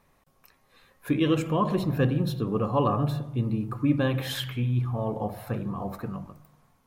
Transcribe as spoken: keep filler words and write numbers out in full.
Für ihre sportlichen Verdienste wurde Holland in die Quebec Ski Hall of Fame aufgenommen.